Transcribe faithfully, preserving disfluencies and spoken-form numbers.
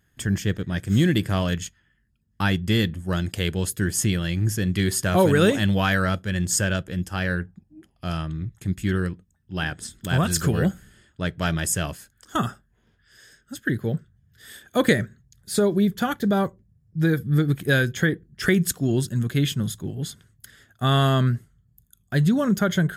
internship at my community college, I did run cables through ceilings and do stuff. Oh, and, really? And wire up and, and set up entire um, computer labs. labs oh, that's cool. Were, like by myself. Huh. That's pretty cool. Okay. So we've talked about the uh, tra- trade schools and vocational schools. Um, I do want to touch on